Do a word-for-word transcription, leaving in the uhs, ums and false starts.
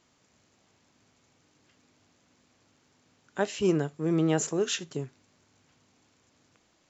афина вы меня слышите